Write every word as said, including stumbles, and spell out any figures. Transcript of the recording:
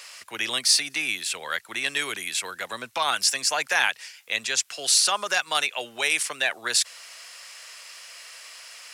equity-linked C Ds or equity annuities or government bonds, things like that, and just pull some of that money away from that risk